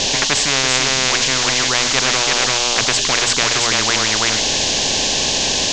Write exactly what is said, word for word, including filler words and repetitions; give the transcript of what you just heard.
Would you, would you rank it at all at this point in the schedule, or are you waiting?